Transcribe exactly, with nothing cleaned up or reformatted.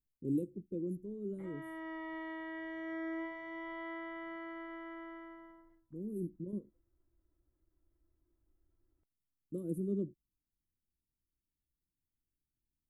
El eco pegó en todos lados. No, y no. No, eso no lo...